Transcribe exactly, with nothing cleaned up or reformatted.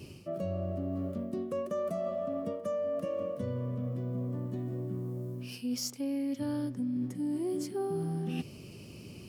Hisler adım duyuyor.